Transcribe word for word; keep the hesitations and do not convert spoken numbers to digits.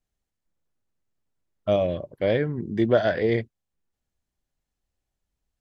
اه فاهم، دي بقى ايه.